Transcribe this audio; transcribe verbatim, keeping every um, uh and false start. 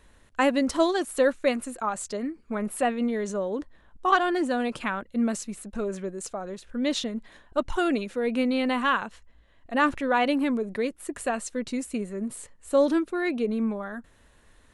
I have been told that Sir Francis Austen, when seven years old, bought on his own account, and must be supposed with his father's permission, a pony for a guinea and a half, and after riding him with great success for two seasons, sold him for a guinea more.